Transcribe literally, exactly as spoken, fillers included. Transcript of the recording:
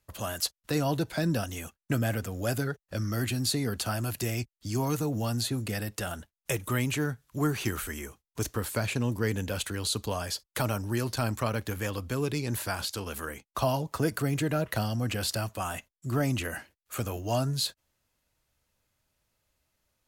plants. They all depend on you. No matter the weather, emergency, or time of day, you're the ones who get it done. At Grainger, we're here for you with professional-grade industrial supplies. Count on real-time product availability and fast delivery. Call, click Grainger dot com, or just stop by. Grainger, for the ones